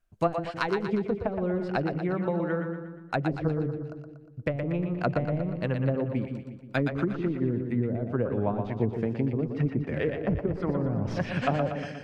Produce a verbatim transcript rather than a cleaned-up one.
But I didn't hear propellers, I didn't hear a motor, I just heard banging, a bang, and a metal beat. I appreciate your, your effort at logical thinking, but let's take it there. Go somewhere else. Uh,